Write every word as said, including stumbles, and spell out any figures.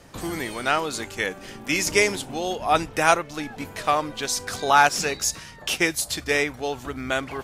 Kuni when I was a kid. These games will undoubtedly become just classics. Kids today will remember